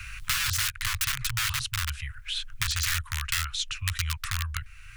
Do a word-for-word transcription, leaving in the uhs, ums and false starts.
Who is that contemptible husband of yours? Missus Harcourt asked, looking up from her book.